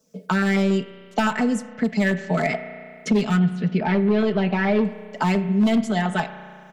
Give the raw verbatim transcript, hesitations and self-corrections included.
I thought I was prepared for it, to be honest with you. I really, like, I, I mentally, I was like,